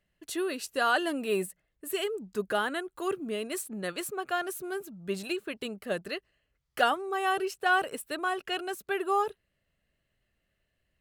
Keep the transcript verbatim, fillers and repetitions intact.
چھ اشتعال انگیز ز أمۍ دکانن کوٚر میٲنس نٔوس مکانس منٛز بجلی فٹنگ خٲطرٕ کم معیارٕچ تار استعمال کرنس پیٹھ غور۔